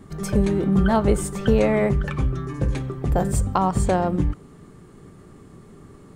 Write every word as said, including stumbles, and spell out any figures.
to novice tier. That's awesome.